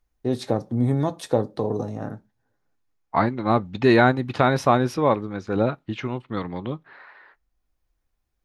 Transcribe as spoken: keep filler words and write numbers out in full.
Şey çıkarttı. Mühimmat çıkarttı oradan yani. Aynen abi. Bir de yani bir tane sahnesi vardı mesela. Hiç unutmuyorum onu.